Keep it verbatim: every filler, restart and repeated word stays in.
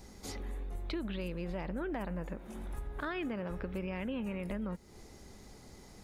To gravies ആയിരുന്നു ഉണ്ടായിരുന്നത്. ആ ഇന്നലെ നമുക്ക് ബിരിയാണി എങ്ങനെയുണ്ടെന്ന് നോക്കാം.